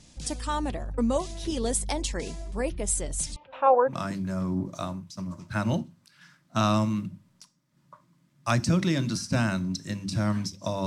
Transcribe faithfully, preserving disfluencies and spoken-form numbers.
tachometer, remote keyless entry, brake assist, power. I know um, some of the panel. Um, I totally understand in terms of